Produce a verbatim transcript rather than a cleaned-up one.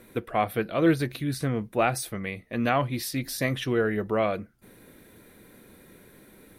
the prophet, others accused him of blasphemy, and now he seeks sanctuary abroad.